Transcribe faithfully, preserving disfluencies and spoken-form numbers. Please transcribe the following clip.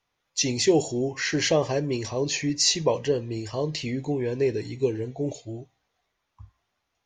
锦绣湖是上海闵行区七宝镇闵行体育公园内的一个人工湖。